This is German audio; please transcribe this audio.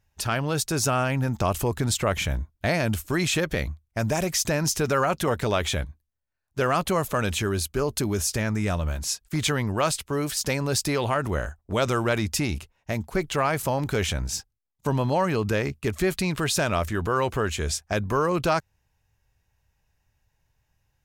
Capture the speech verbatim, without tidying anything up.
Timeless design and thoughtful construction, and free shipping, and that extends to their outdoor collection. Their outdoor furniture is built to withstand the elements, featuring rust-proof stainless steel hardware, weather-ready teak, and quick-dry foam cushions. For Memorial Day, get fifteen percent off your Burrow purchase at burrow dot com.